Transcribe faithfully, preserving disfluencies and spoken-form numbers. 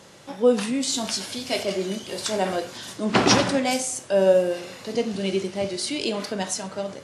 Revue scientifique, académique sur la mode. Donc je te laisse euh, peut-être nous donner des détails dessus et on te remercie encore d'être